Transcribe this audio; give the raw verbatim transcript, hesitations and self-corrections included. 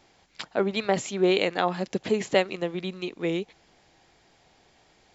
a really messy way and I'll have to place them in a really neat way